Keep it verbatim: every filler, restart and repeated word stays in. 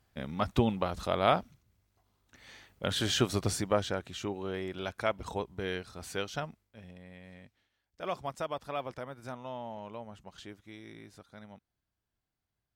מתון בהתחלה. ואני חושב ששוב זאת הסיבה שהקישור לקה בחסר שם. הייתה לו החמצה בהתחלה, אבל את האמת את זה אני לא, לא ממש מחשיב, כי שחקנים